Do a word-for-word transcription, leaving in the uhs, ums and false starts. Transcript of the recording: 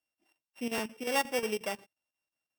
Financió la publicación